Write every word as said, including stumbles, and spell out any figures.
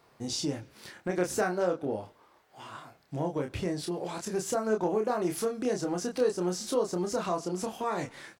呈现那个善恶果，哇！魔鬼骗说，哇，这个善恶果会让你分辨什么是对，什么是错，什么是好，什么是坏。